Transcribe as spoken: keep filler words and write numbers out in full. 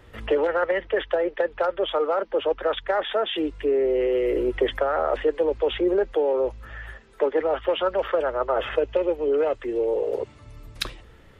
que buenamente está intentando salvar pues otras casas y que, y que está haciendo lo posible por porque las cosas no fueran a más. Fue todo muy rápido.